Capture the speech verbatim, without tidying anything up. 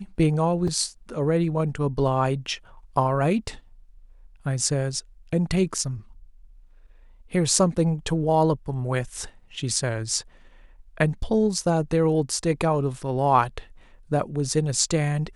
being always a ready one to oblige. "All right," I says, and takes 'em. "Here's something to wallop 'em with," she says, and pulls that there old stick out of the lot that was in a stand